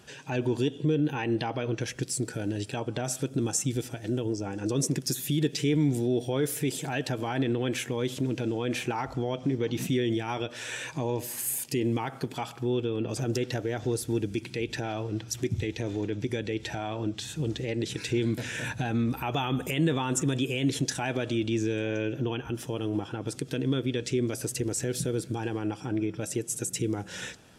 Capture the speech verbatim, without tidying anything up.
Algorithmen einen dabei unterstützen können. Ich glaube, das wird eine massive Veränderung sein. Ansonsten gibt es viele Themen, wo häufig alter Wein in neuen Schläuchen unter neuen Schlagworten über die vielen Jahre auf den Markt gebracht wurde und aus einem Data Warehouse wurde Big Data und aus Big Data wurde Bigger Data und, und ähnliche Themen. ähm, aber am Ende waren es immer die ähnlichen Treiber, die diese neuen Anforderungen machen. Aber es gibt dann immer wieder Themen, was das Thema Self-Service meiner Meinung nach angeht, was jetzt das Thema